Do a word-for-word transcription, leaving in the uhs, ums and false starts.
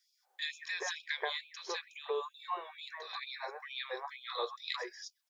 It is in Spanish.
Este acercamiento se produjo en un momento de grandes problemas para los países.